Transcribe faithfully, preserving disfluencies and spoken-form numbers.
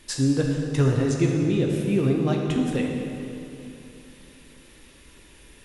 till it has given me a feeling like toothache.